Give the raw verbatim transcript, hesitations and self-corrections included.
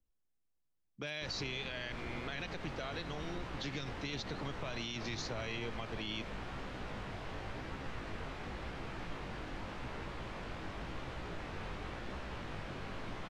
Beh, sì, ehm, è una capitale non gigantesca come Parigi, sai, o Madrid.